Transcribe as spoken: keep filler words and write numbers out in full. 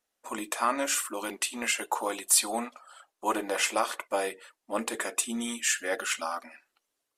Napolitanisch-florentinische Koalition wurde in der Schlacht bei Montecatini schwer geschlagen.